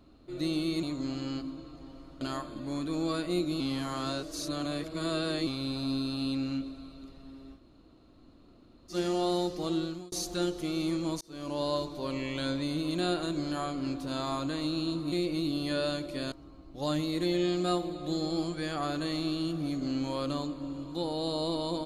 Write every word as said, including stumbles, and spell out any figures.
الدين نعبد وإياك نستعين صراط المستقيم صراط الذين أنعمت عليهم إياك غير المغضوب عليهم ولا الضالين